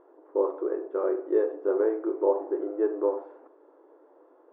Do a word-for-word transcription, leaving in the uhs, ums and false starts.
for us to enjoy. Yes, it's a very good boss. It's an Indian boss.